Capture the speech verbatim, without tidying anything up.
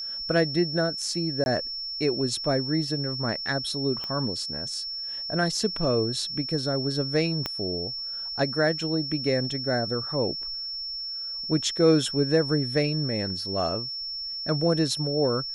but I did not see that it was by reason of my absolute harmlessness, and I suppose, because I was a vain fool, I gradually began to gather hope, which goes with every vain man's love, and what is more,